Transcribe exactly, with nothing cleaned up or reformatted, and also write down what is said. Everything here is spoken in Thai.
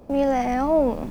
มีแล้ว